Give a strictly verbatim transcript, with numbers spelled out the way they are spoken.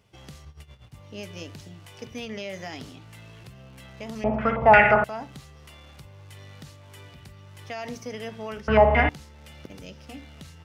ये देखिए कितनी लेयर्स आई हैं। जब हमने इसको चार दफ़ा चार हिस्से करके फोल्ड किया था, ये देखें